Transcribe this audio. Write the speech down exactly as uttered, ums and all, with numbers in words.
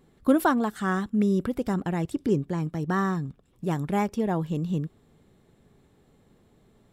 คุณผู้ฟังล่ะคะมีพฤติกรรมอะไรที่เปลี่ยนแปลงไปบ้างอย่างแรกที่เราเห็นเห็น